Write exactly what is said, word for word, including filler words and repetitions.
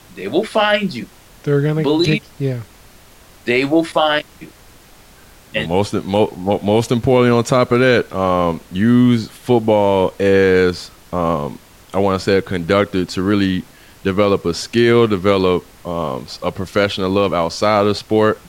They will find you. They're gonna believe. Take, yeah. They will find you. And most mo- most importantly, on top of that, um, use football as um, I want to say a conductor to really develop a skill, develop um, a professional love outside of sport,